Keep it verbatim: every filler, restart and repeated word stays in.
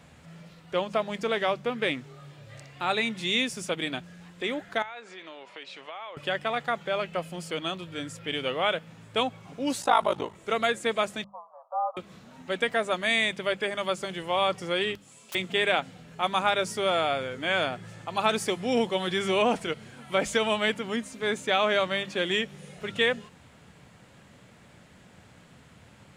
Então tá muito legal também. Além disso, Sabrina, tem o Case no festival, que é aquela capela que tá funcionando nesse período agora. Então, o sábado promete ser bastante movimentado. Vai ter casamento, vai ter renovação de votos aí. Quem queira amarrar a sua, né, amarrar o seu burro, como diz o outro, vai ser um momento muito especial realmente ali, porque